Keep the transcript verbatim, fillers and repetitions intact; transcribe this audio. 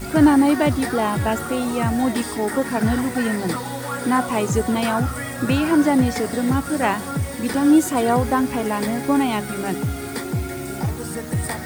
खोनानाय बादिब्ला वाजपेयीया म'दीखौ बोखारनो लुबैयोमोन, नाथाय जोबनायाव बे हान्जानि सोद्रोमाफोरा बिथांनि सायाव दांथाइ लानो गनायाखैमोन।